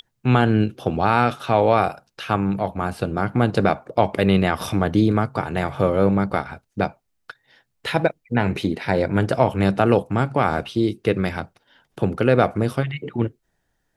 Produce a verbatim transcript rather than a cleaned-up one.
มันผมว่าเขาอะทำออกมาส่วนมากมันจะแบบออกไปในแนวคอมเมดี้มากกว่าแนวฮอร์เรอร์มากกว่าครับแบบถ้าแบบหนังผีไทยอะมันจะออกแนวตลกมากกว่าพี่เก็ตไหมครับผมก็เลยแบบไม่ค่อยได้ดู